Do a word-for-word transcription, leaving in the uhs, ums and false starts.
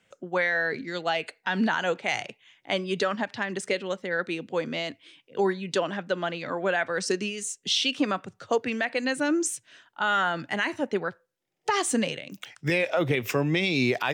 where you're like, I'm not okay, and you don't have time to schedule a therapy appointment, or you don't have the money or whatever. So these, she came up with coping mechanisms. Um, and I thought they were fascinating. They, okay. For me, I,